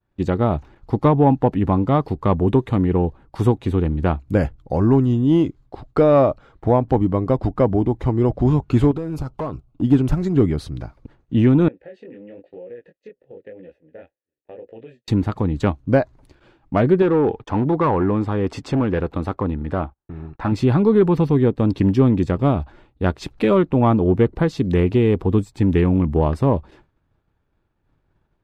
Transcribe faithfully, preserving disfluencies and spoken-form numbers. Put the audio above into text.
기자가 국가보안법 위반과 국가모독 혐의로 구속 기소됩니다. 네, 언론인이 국가보안법 위반과 국가모독 혐의로 구속 기소된 사건, 이게 좀 상징적이었습니다. 이유는 팔십육 년 구월의 특집호 때문이었습니다. 바로 보도지침 사건이죠. 네. 말 그대로 정부가 언론사에 지침을 내렸던 사건입니다. 음. 당시 한국일보 소속이었던 김주원 기자가 약 십 개월 동안 오백팔십사 개의 보도지침 내용을 모아서